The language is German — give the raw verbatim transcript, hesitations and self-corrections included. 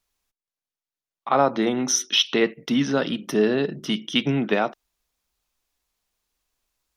Allerdings steht dieser Idee die gegenwärtige